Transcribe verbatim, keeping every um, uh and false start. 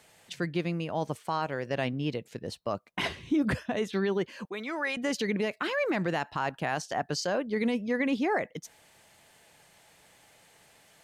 for giving me all the fodder that I needed for this book. You guys really, when you read this, you're going to be like, I remember that podcast episode. You're going to, you're going to hear it. It's